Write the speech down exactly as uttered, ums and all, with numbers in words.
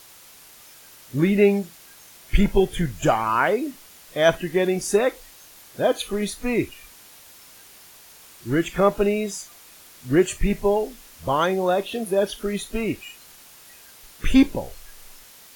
leading people to die after getting sick, that's free speech. Rich companies, rich people buying elections, that's free speech. People